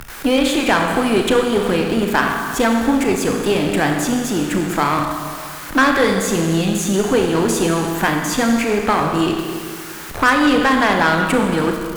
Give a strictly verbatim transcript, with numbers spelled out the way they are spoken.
约市长呼吁州议会立法，将空置酒店转经济住房。马顿请民集会游行反枪支暴力。华裔外卖郎仲流